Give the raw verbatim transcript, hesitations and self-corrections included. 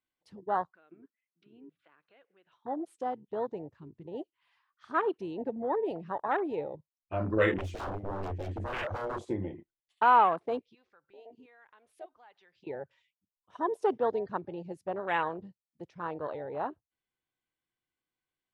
to welcome Dean Sackett with Homestead Building Company. Hi, Dean. Good morning. How are you? I'm great, Mister Good morning. Thank you for hosting me. Oh, thank you for being here. I'm so glad you're here. Homestead Building Company has been around the Triangle area